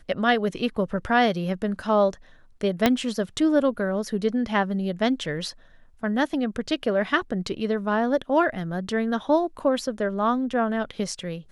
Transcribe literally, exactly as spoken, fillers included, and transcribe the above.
It might with equal propriety have been called The Adventures of Two Little Girls Who Didn't Have Any Adventures, for nothing in particular happened to either Violet or Emma during the whole course of their long-drawn-out history.